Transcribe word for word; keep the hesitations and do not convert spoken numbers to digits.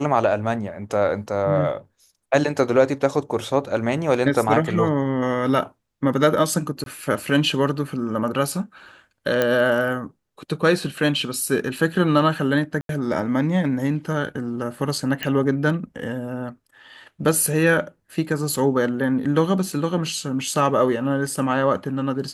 بتتكلم على ألمانيا، انت انت مم. هل انت دلوقتي بتاخد كورسات ألماني ولا انت معاك الصراحة اللغة؟ لا، ما بدأت أصلا كنت في فرنش برضو في المدرسة. آه كنت كويس في الفرنش، بس الفكرة إن أنا خلاني أتجه لألمانيا إن أنت الفرص هناك حلوة جدا. آه بس هي في كذا صعوبة، لأن اللغة بس اللغة مش مش صعبة أوي يعني. أنا لسه معايا وقت إن أنا أدرس